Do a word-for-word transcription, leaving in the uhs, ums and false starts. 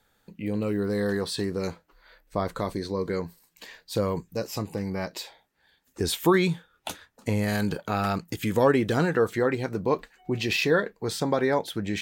you'll know you're there. You'll see the Five Coffees logo. So that's something that is free. And um, if you've already done it, or if you already have the book, would you share it with somebody else? Would you